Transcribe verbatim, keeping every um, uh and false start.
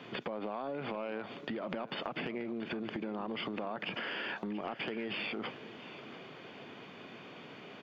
ist basal, weil die Erwerbsabhängigen sind, wie der Name schon sagt, abhängig